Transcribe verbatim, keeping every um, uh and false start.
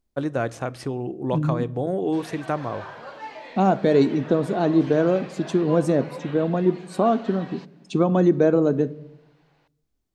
qualidade, sabe? Se o, o local é Uhum. bom ou se ele tá mal. Ah, peraí. Então, a libélula, se tiver um exemplo, se tiver uma, li- só tirando aqui, se tiver uma libélula lá dentro,